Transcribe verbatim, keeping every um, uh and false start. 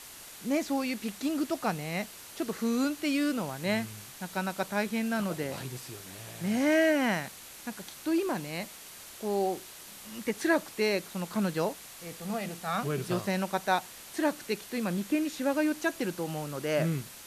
ね、そういうピッキングとかね、ちょっと不運っていうのはね、なかなか大変なので、怖いですよね。ねえ、なんかきっと今ね、こうって辛くて、その彼女、えーとノエルさん、ノエルさん女性の方辛くて、きっと今眉間にシワが寄っちゃってると思うので、うん